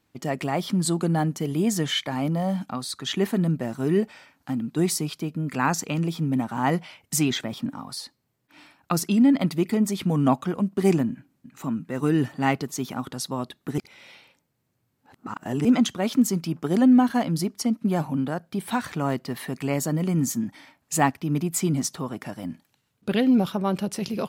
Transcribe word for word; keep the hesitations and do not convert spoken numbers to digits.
Dergleichen sogenannte Lesesteine aus geschliffenem Beryl, einem durchsichtigen, glasähnlichen Mineral, Sehschwächen aus. Aus ihnen entwickeln sich Monokel und Brillen. Vom Beryl leitet sich auch das Wort Brill. Dementsprechend sind die Brillenmacher im siebzehnten Jahrhundert die Fachleute für gläserne Linsen, sagt die Medizinhistorikerin. Brillenmacher waren tatsächlich auch